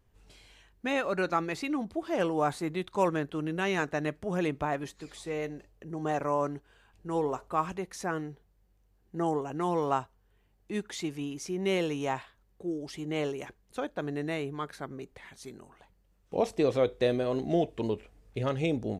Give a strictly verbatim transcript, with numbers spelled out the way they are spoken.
Me odotamme sinun puheluasi nyt kolmen tunnin ajan tänne puhelinpäivystykseen numeroon nolla kahdeksan nolla nolla yksi viisi neljä kuusi neljä. Soittaminen ei maksa mitään sinulle. Postiosoitteemme on muuttunut ihan himpun